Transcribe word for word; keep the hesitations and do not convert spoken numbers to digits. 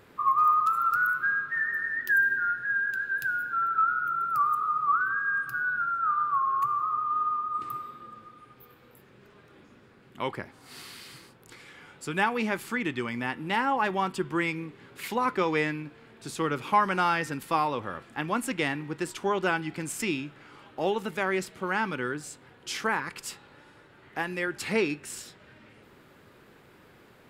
Okay. So now we have Frida doing that. Now I want to bring Flaco in to sort of harmonize and follow her. And once again, with this twirl down, you can see all of the various parameters tracked and their takes